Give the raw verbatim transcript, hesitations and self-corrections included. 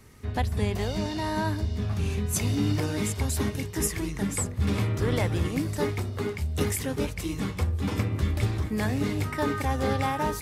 Barcelona, siendo esposa de tus ruidos, tu laberinto extrovertido. No he encontrado la razón.